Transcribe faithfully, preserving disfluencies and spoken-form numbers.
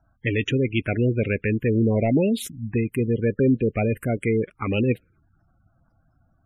el hecho de quitarnos de repente una hora más, de que de repente parezca que amanece